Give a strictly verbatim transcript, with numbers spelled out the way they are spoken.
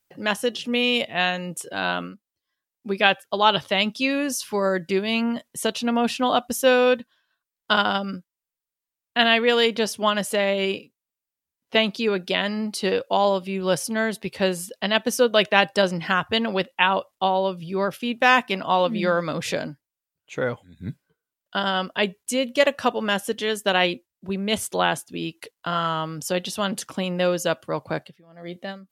messaged me, and um, we got a lot of thank yous for doing such an emotional episode. Um, and I really just want to say thank you again to all of you listeners, because an episode like that doesn't happen without all of your feedback and all of mm-hmm. your emotion. True. Mm-hmm. Um, I did get a couple messages that I we missed last week. Um, so I just wanted to clean those up real quick if you want to read them.